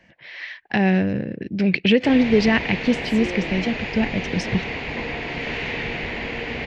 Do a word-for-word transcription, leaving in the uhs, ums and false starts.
Heu, donc je t'invite déjà à questionner ce que ça veut dire pour toi être sportif.